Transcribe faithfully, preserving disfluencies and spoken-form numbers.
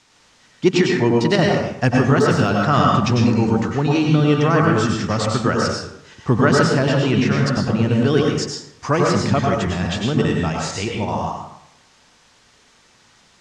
Get your quote today at Progressive dot com to join the over twenty-eight million drivers who trust Progressive. Progressive Casualty Insurance Company and Affiliates. Price and coverage match limited by state law.